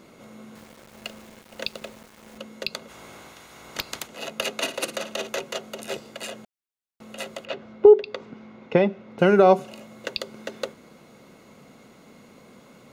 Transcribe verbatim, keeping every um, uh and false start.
Boop. Okay, turn it off.